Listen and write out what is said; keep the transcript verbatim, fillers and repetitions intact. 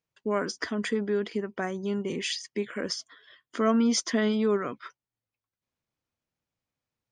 was contributed by English speakers from Eastern Europe.